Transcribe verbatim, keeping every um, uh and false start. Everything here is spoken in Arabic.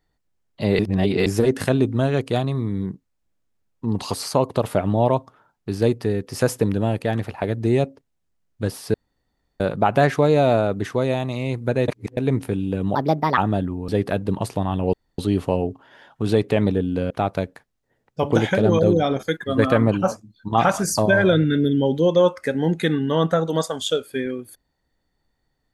آه، يعني ازاي تخلي دماغك يعني م- متخصصة اكتر في عمارة، ازاي ت- تسيستم دماغك يعني في الحاجات ديت. بس آه، بعدها شوية بشوية يعني ايه بدأت تتكلم في المقابلات بقى العمل، وازاي تقدم اصلا على وظيفة و- وازاي تعمل ال- بتاعتك طب ده وكل حلو الكلام ده، قوي على فكرة. وازاي انا انا تعمل حاسس مع حاسس فعلا اه ان الموضوع دوت كان ممكن ان هو تاخده مثلا في ش- في